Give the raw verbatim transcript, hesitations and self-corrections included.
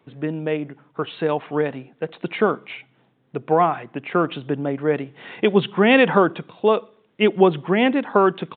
has been made herself ready. That's the church. The bride, the church has been made ready. It was granted her to clo- it was granted her to